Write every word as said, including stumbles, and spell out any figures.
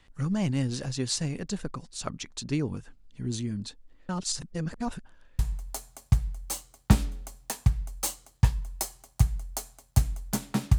Romain is, as you say, a difficult subject to deal with, he resumed. I'll send him a coffee.